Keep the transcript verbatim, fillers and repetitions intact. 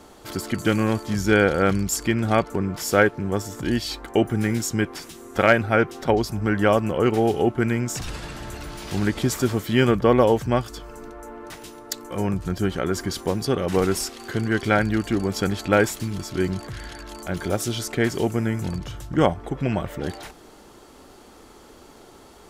Es gibt ja nur noch diese ähm, Skin-Hub und Seiten, was weiß ich, Openings mit dreieinhalbtausend Milliarden Euro Openings, wo man eine Kiste für vierhundert Dollar aufmacht. Und natürlich alles gesponsert, aber das können wir kleinen YouTuber uns ja nicht leisten, deswegen ein klassisches Case-Opening und ja, gucken wir mal vielleicht.